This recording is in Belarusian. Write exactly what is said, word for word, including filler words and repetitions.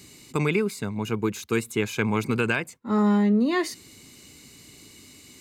Памыліўся, можа быць, штосьці яшчэ можна дадаць? А, не.